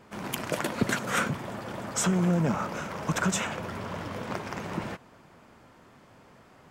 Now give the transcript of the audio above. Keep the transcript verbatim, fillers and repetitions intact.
소영이 아니야. 어떡하지?